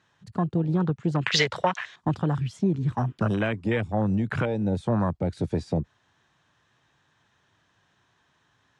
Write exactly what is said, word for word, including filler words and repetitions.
quant au lien de plus en plus étroit entre la Russie et l'Iran. La guerre en Ukraine, son impact se fait sentir.